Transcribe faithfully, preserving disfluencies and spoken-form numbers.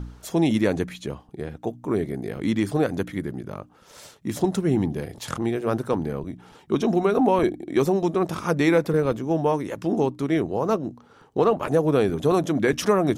손이 일이 안 잡히죠. 예, 거꾸로 얘기했네요. 일이 손에 안 잡히게 됩니다. 이 손톱의 힘인데 참 이게 좀 안타깝네요. 요즘 보면은 뭐 여성분들은 다 네일 아트를 해가지고 막 예쁜 것들이 워낙 워낙 많이 하고 다니죠. 저는 좀 내추럴한 게